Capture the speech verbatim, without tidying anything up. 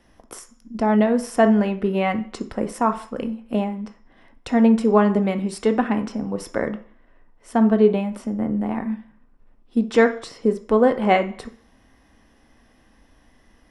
D'Arnot suddenly began to play softly, and, turning to one of the men who stood behind him, whispered, "Somebody dancing in there." He jerked his bullet head to